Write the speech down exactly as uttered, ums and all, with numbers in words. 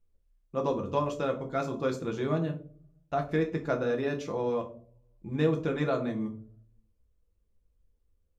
No dobro, to ono što je pokazalo to istraživanje, ta kritika da je riječ o neutreniranim